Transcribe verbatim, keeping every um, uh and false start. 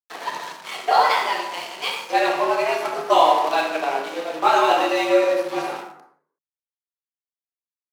どうなんだみたいなね。いやでもこのね、サクッと答える方がまだまだ全然いろいろですから。